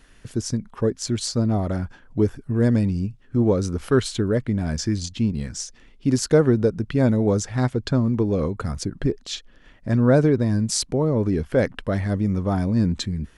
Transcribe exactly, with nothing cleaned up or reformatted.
magnificent Kreutzer Sonata with Remenyi, who was the first to recognize his genius. He discovered that the piano was half a tone below concert pitch, and rather than spoil the effect by having the violin tuned